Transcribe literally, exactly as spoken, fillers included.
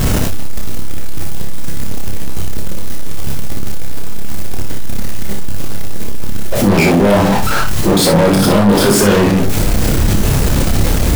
Donc ça va être vraiment très serré.